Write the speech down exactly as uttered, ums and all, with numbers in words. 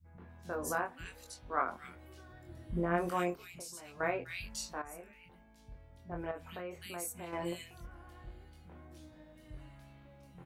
So left, wrong. Now I'm going to take my right side. I'm going to place my pin